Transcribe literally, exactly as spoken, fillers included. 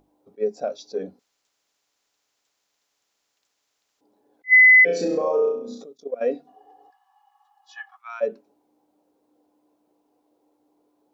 will be attached to. The symbol was cut away to provide